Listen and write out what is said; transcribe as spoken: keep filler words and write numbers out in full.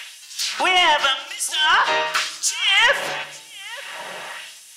We have a Mister Chief.